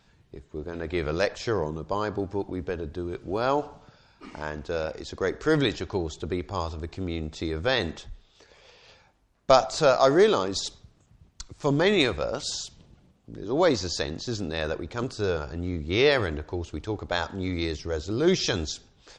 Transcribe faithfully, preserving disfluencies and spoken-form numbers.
If we're going to give a lecture on a Bible book, we better do it well. And uh, it's a great privilege, of course, to be part of a community event. But uh, I realise for many of us, there's always a sense, isn't there, that we come to a new year and, of course, we talk about New Year's resolutions.